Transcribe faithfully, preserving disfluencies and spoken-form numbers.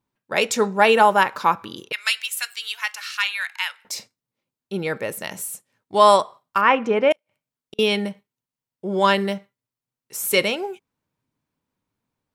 right? To write all that copy. It might be something you had to hire out in your business. Well, I did it in one sitting.